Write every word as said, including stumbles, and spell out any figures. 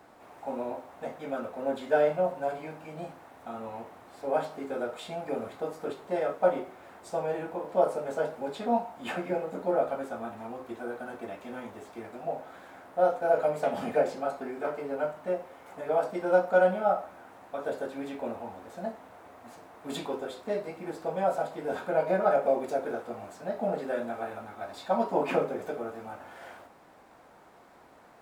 この、ね、今のこの時代の成り行きにあの沿わせていただく信行の一つとしてやっぱり努めれることは努めさせて、もちろんいよいよのところは神様に守っていただかなければいけないんですけれども、ただただ神様お願いしますというだけじゃなくて、願わせていただくからには私たち氏子の方もですね、氏子としてできる務めはさせていただかなければやっぱ愚着だと思うんですね、この時代の流れの中で、しかも東京というところで、まあ